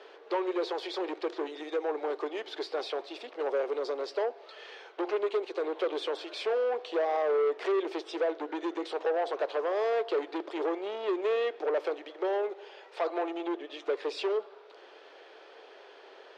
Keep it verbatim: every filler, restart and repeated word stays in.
Dans le milieu de la science-fiction, il est peut-être il est évidemment le moins connu, puisque c'est un scientifique, mais on va y revenir dans un instant. Donc Lon Eken, qui est un auteur de science-fiction, qui a euh, créé le festival de B D d'Aix-en-Provence en quatre-vingt-un, qui a eu des prix Rony, est né pour La fin du Big Bang, Fragments lumineux du disque d'accrétion.